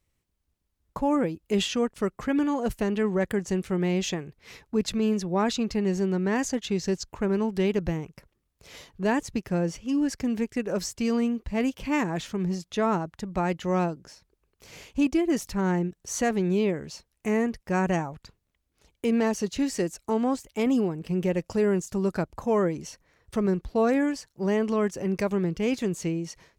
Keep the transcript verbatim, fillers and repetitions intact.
CORI is short for Criminal Offender Records Information, which means Washington is in the Massachusetts Criminal Data Bank. That's because he was convicted of stealing petty cash from his job to buy drugs. He did his time, seven years, and got out. In Massachusetts, almost anyone can get a clearance to look up CORIs, from employers, landlords, and government agencies